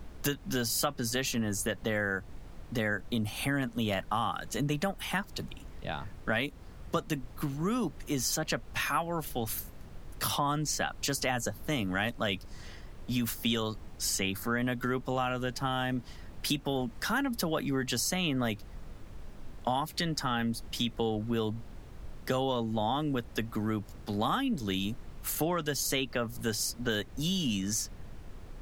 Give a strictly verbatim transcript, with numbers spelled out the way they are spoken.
the the supposition is that they're they're inherently at odds, and they don't have to be. Yeah. Right? But the group is such a powerful th- concept just as a thing, right? Like, you feel safer in a group a lot of the time. People, kind of to what you were just saying, like, oftentimes people will go along with the group blindly for the sake of the, the ease